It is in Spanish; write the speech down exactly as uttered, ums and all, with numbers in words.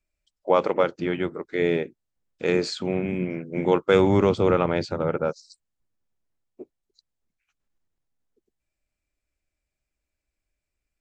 cuatro partidos, yo creo que es un, un golpe duro sobre la mesa, la verdad.